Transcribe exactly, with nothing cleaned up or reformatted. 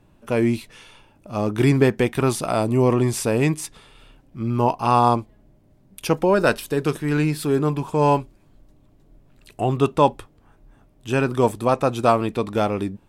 Kajú ich Green Bay Packers a New Orleans Saints. No a čo povedať, v tejto chvíli sú jednoducho on the top. Jared Goff, dva touchdowny, Todd Gurley,